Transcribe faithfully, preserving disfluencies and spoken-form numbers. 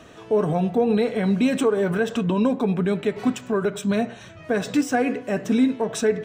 और हांगकांग ने एमडीएच और एवरेस्ट दोनों कंपनियों के कुछ प्रोडक्ट्स में पेस्टिसाइड एथिलीन ऑक्साइड